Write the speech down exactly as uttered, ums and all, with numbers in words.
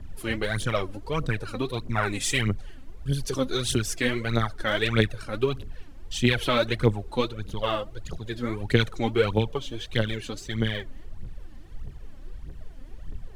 מפריעים בעניין של האבוקות, ההתאחדות רק מענישים. אני חושב שצריך להיות איזשהו הסכם בין הקהלים להתאחדות, שיהיה אפשר להדליק אבוקות בצורה בטיחותית ומבוקרת כמו באירופה, שיש קהלים שעושים